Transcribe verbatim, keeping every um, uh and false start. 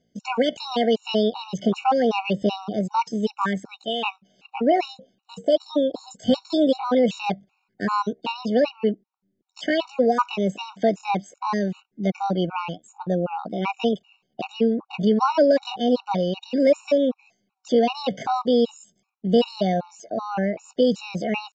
get whipped on everything and is controlling everything as much as he possibly can. And really, he's taking, he's taking the ownership, um, and he's really re- trying to walk in the same footsteps of the Kobe Bryants of the world. And I think if you if you want to look at anybody, if you listen to any of Kobe's videos or speeches or